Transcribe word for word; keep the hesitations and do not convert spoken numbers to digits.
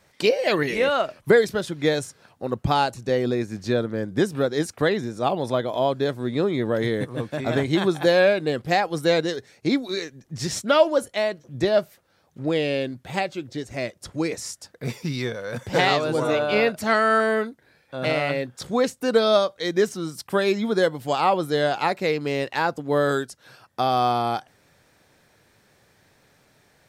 Gary. Yeah. Very special guest on the pod today, ladies and gentlemen. This brother, it's crazy. It's almost like an all-deaf reunion right here. Okay. I think he was there, and then Pat was there. He just Snow was at Def when Patrick just had Twist. Yeah. Pat was, was uh, an intern. Uh-huh. And twisted up, and this was crazy. You were there before I was there. I came in afterwards. Uh,